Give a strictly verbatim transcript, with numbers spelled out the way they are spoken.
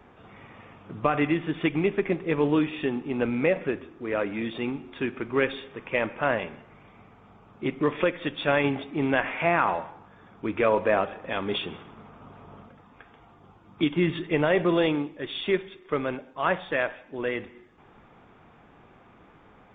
But it is a significant evolution in the method we are using to progress the campaign. It reflects a change in the how we go about our mission. It is enabling a shift from an I S A F-led